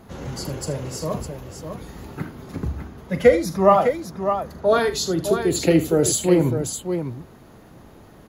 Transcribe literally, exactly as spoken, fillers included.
Turn this on, turn this on. The key's great. The key's great. I actually took I this actually key for a swim. For a swim.